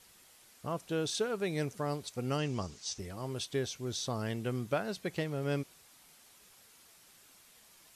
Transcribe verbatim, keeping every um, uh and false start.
After serving in France for nine months, the armistice was signed and Baz became a member